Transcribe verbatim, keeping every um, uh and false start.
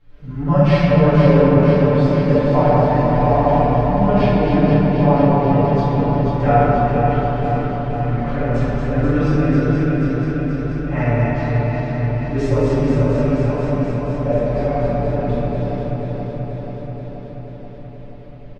Much more short than five feet, much more than five feet, down, down, down, and this was